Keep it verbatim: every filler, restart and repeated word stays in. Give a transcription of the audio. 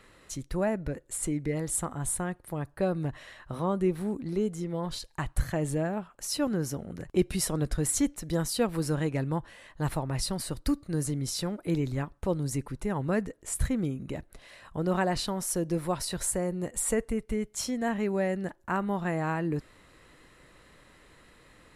Site web C I B L cent un cinq point com. Rendez-vous les dimanches à treize heures sur nos ondes. Et puis sur notre site, bien sûr, vous aurez également l'information sur toutes nos émissions et les liens pour nous écouter en mode streaming. On aura la chance de voir sur scène cet été Tina Rewen à Montréal.